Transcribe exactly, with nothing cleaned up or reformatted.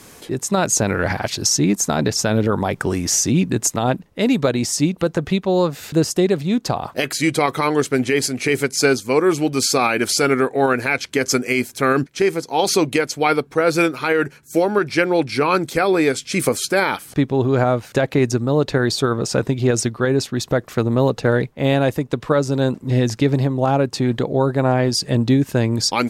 It's not Senator Hatch's seat. It's not Senator Mike Lee's seat. It's not anybody's seat but the people of the state of Utah. Ex-Utah Congressman Jason Chaffetz says voters will decide if Senator Orrin Hatch gets an eighth term. Chaffetz also gets why the president hired former General John Kelly as chief of staff. People who have decades of military service, I think he has the greatest respect for the military. And I think the president has given him latitude to organize and do things. On